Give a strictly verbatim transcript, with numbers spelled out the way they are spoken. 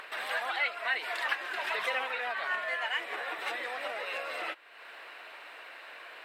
Oh, hey, Mari, ¿te quieres venir acá? De naranja.